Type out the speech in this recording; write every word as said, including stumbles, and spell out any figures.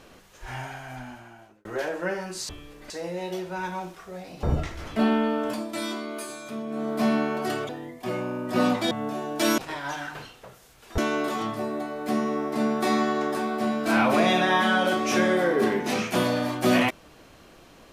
The Reverend said if I don't pray, I went out of church.